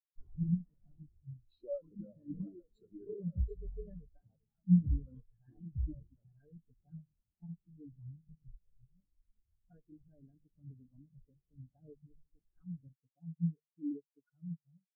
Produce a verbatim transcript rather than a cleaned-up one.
Para que más adelante cuando volvamos a ser tentados, nos escojamos, respetamos y escojamos, ¿no?